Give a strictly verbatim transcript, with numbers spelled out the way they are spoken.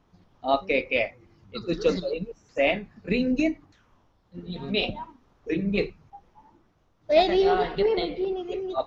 Oke, oke. Itu contoh ini sen, ringgit. Nih, ringgit. Ringgit ini begini, ringgit.